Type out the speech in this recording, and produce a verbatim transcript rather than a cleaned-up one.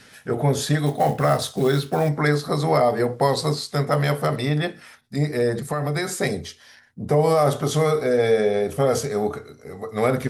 Eu consigo comprar as coisas por um preço razoável. Eu posso sustentar minha família de, eh, de forma decente. Então, as pessoas eh, falam assim, eu- eu- no ano que